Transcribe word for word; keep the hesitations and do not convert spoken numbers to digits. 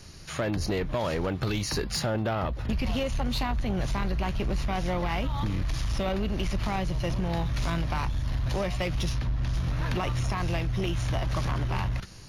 friends nearby when police turned up. You could hear some shouting that sounded like it was further away, mm. so I wouldn't be surprised if there's more round the back, or if they've just, like, standalone police that have gone round the back.